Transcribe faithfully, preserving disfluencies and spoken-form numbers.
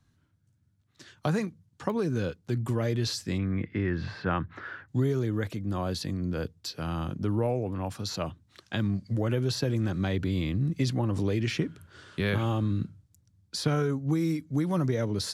I think probably the, the greatest thing is um, really recognising that uh, the role of an officer, and whatever setting that may be in, is one of leadership. Yeah. Um, so we we want to be able to